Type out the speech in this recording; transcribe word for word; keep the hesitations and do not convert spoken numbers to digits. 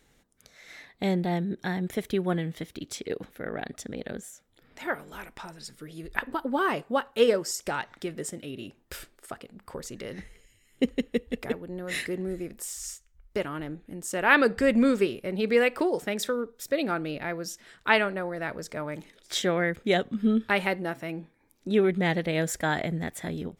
And I'm I'm fifty-one and fifty-two for Rotten Tomatoes. There are a lot of positive reviews. Why? Why? A O. Scott give this an eighty. Pff, fucking, of course he did. Guy wouldn't know a good movie would spit on him and said, I'm a good movie. And he'd be like, cool, thanks for spitting on me. I was, I don't know where that was going. Sure. Yep. Mm-hmm. I had nothing. You were mad at A O. Scott, and that's how you